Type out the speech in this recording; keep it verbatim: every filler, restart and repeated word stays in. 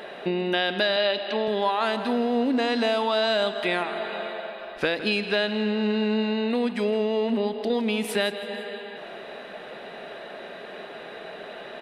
إنما توعدون لواقع فإذا النجوم طمست